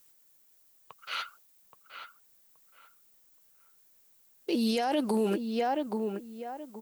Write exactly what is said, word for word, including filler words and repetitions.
यार घूम यार घूम यार घूम